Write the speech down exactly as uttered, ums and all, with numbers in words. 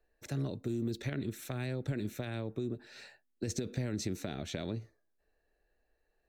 We've done a lot of boomers, parenting fail, parenting fail, boomer. Let's do a parenting fail, shall we?